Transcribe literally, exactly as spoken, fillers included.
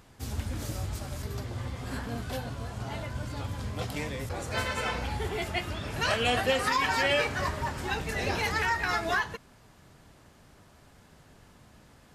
No quiere. En los de ceviche. Yo creí que